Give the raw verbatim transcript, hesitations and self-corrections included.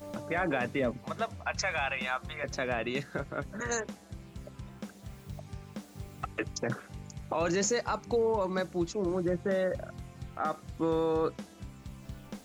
क्या गाती है आप? मतलब अच्छा गा रही हैं आप भी, अच्छा गा रही है। अच्छा, और जैसे आपको मैं पूछूं, जैसे आप